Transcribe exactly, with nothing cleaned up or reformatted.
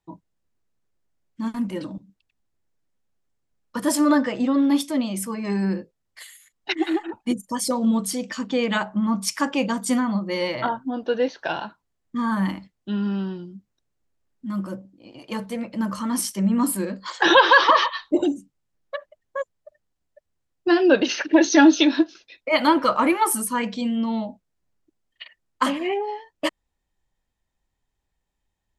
なんていうの、私もなんかいろんな人にそういうディスカッションを持ちかけら、持ちかけがちなのあ、で、本当ですか？はい。うん。なんか、やってみ、なんか話してみます？何のディスカッションします？え、なんかあります最近の？あ、えー